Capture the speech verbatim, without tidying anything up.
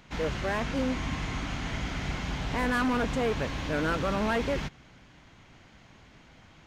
They're fracking, and I'm going to tape it. They're not going to like it.